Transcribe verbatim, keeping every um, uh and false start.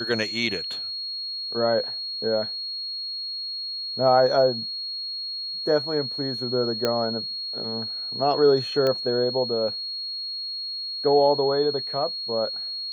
you're going to eat it. Right. Yeah. No, I, I definitely am pleased with where they're going. Uh, I'm not really sure if they're able to go all the way to the Cup, but